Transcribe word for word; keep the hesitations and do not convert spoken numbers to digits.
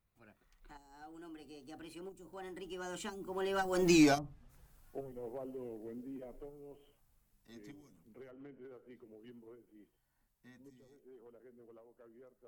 A un hombre que, que aprecio mucho, Juan Enrique Badoyán. ¿Cómo le va? Buen día. Hola Osvaldo, buen día a todos. Este, eh, bueno. Realmente es así, como bien vos decís. Este... Muchas veces dejo a la gente con la boca abierta